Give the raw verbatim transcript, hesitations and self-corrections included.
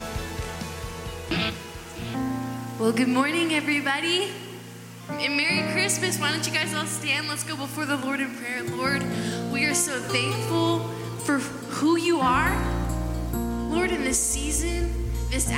Well, good morning, everybody. And Merry Christmas. Why don't you guys all stand? Let's go before the Lord in prayer. Lord, we are so thankful for who you are. Lord, in this season, this